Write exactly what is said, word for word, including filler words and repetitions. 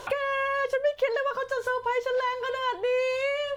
แกฉันไม่คิดเลยว่าเขาจะเซอร์ไพรส์ฉันแรงขนาดนี้